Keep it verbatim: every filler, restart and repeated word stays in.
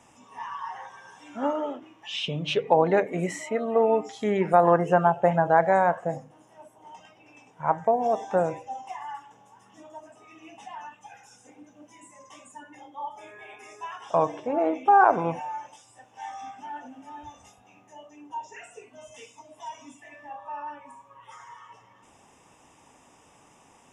Gente, olha esse look valorizando a perna da gata. A bota. Ok, Pablo.